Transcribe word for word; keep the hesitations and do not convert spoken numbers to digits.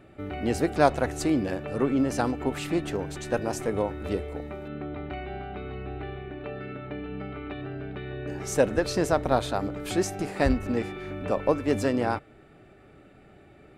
Niezwykle atrakcyjne ruiny zamku w Świeciu z czternastego wieku. Serdecznie zapraszam wszystkich chętnych do odwiedzenia